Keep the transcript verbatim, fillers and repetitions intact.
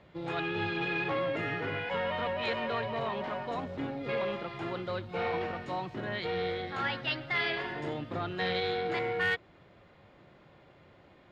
วนตระเกียนโดยบองตระกองสวนตระกวนโดยบองตระกองเสรีคอยเจนเตอร์โอมปรณี